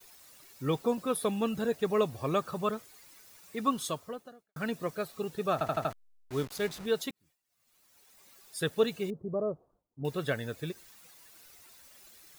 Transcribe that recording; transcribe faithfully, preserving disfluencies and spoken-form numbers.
लोकंक संबंधरे केवल भल खबर एवं सफलतार कहानी प्रकाश करुथिबा वेबसाइट्स भी अछि सेपरि केही थिबार मु तो जानि नथिली।